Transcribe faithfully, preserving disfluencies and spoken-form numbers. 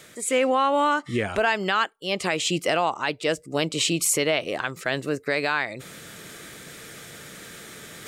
to say Wawa. Yeah. But I'm not anti-Sheetz at all. I just went to Sheetz today. I'm friends with Greg Iron.